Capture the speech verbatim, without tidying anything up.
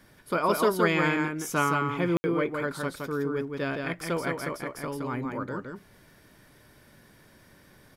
So I also, so I also ran, ran some heavyweight cardstock through with the X O X O X O line border.